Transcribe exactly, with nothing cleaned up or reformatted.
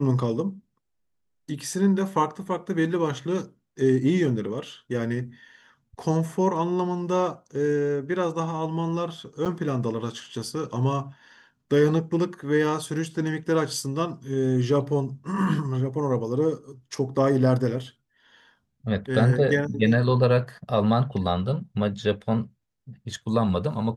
memnun kaldım. İkisinin de farklı farklı belli başlı e, iyi yönleri var. Yani konfor anlamında e, biraz daha Almanlar ön plandalar açıkçası ama dayanıklılık veya sürüş dinamikleri açısından e, Japon Japon arabaları çok daha ilerideler. Evet, ben E, de genel genelde olarak Alman kullandım ama Japon hiç kullanmadım ama